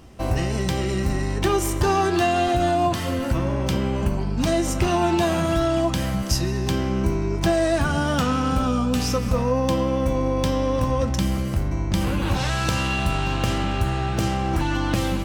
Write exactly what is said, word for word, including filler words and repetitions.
Let us go now, let's go now to the house of God.